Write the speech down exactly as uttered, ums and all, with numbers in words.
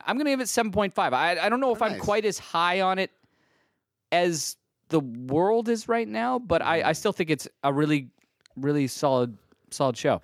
I'm going to give it seven point five. I, I don't know if oh, I'm nice. quite as high on it as the world is right now, but I, I still think it's a really, really solid, solid show.